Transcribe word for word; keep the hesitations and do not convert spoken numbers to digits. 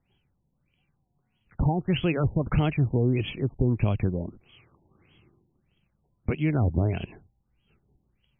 Consciously or subconsciously, it's, it's being taught to them. But you're not man.